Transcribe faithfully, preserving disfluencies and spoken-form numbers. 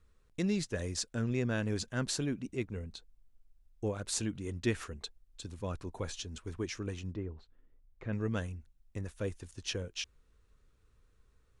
In these days, only a man who is absolutely ignorant or absolutely indifferent to the vital questions with which religion deals can remain in the faith of the Church.